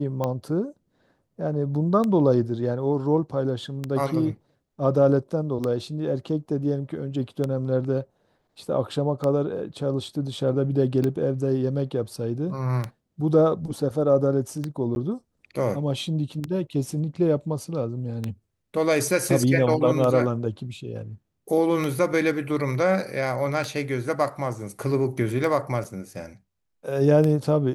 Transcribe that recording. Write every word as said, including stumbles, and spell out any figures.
mantığı. Yani bundan dolayıdır. Yani o rol paylaşımındaki Anladım. adaletten dolayı. Şimdi erkek de diyelim ki önceki dönemlerde işte akşama kadar e, çalıştı dışarıda, bir de gelip evde yemek yapsaydı. Hı, Bu da bu sefer adaletsizlik olurdu. doğru. Ama şimdikinde kesinlikle yapması lazım yani. Dolayısıyla siz Tabii yine kendi onların oğlunuza aralarındaki bir şey yani. oğlunuzda böyle bir durumda ya ona şey gözle bakmazdınız. Kılıbık gözüyle bakmazdınız yani. E, yani tabii